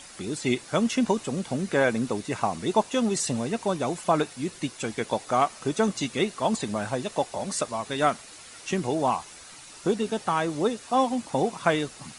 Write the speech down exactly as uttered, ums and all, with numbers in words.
表示響川普總統嘅領導之下，美國將會成為一個有法律與秩序嘅國家。佢將自己講成為係一個講實話嘅人。川普話：佢哋嘅大會剛好係